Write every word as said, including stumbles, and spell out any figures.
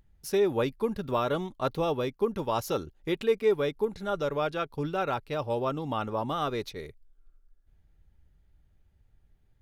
સે વૈકુંઠ દ્વારમ અથવા વૈકુંઠ વાસલ એટલે કે વૈકુંઠના દરવાજા ખુલ્લા રાખ્યા હોવાનું માનવામાં આવે છે.